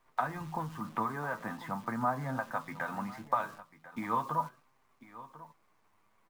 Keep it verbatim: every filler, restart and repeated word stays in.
Hay un consultorio de atención primaria en la capital municipal y otro